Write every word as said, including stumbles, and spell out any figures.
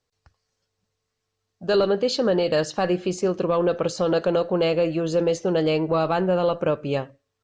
De la mateixa manera es fa difícil trobar una persona que no conega i use més d'una llengua a banda de la pròpia.